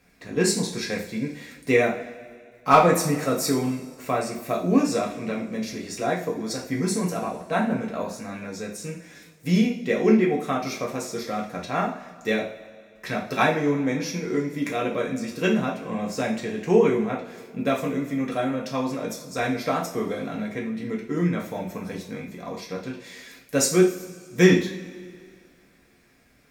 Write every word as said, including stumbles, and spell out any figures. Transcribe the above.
Kapitalismus beschäftigen, der Arbeitsmigration quasi verursacht und damit menschliches Leid verursacht. Wir müssen uns aber auch dann damit auseinandersetzen, wie der undemokratisch verfasste Staat Katar, der knapp drei Millionen Menschen irgendwie gerade bei in sich drin hat und auf seinem Territorium hat und davon irgendwie nur dreihunderttausend als seine Staatsbürger anerkennt und die mit irgendeiner Form von Rechten irgendwie ausstattet. Das wird wild.